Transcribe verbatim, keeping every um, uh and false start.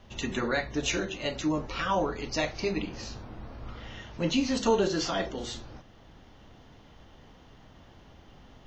to direct the church and to empower its activities. When Jesus told his disciples,